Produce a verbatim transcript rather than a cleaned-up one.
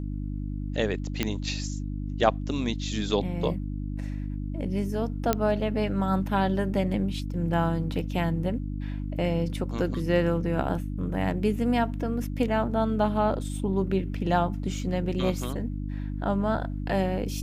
Evet, pirinç. Yaptın mı hiç risotto? Ee, Risotto böyle bir mantarlı denemiştim daha önce kendim. Ee, Hı çok da hı. güzel oluyor aslında. Yani bizim yaptığımız pilavdan daha sulu bir pilav Hı hı. düşünebilirsin. Ama e,